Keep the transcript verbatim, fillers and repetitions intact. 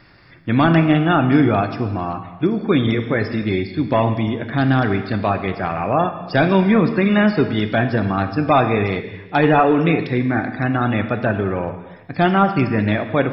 မြန်မာနိုင်ငံကမြို့ရွာအချို့မှာလူ့အခွင့်အရေးအဖွဲ့အစည်းတွေစုပေါင်းပြီးအခမ်းအနားတွေကျင်းပခဲ့ကြတာပါ။ရန်ကုန်မြို့စိမ်းလန်းဆိုပြေပန်းခြံမှာကျင်းပခဲ့တဲ့ အိုင်ဒါအိုနေ့အထိမ်းအမှတ်အခမ်းအနားနဲ့ပတ်သက်လို့တော့အခမ်းအနားစီစဉ်တဲ့အဖွဲ့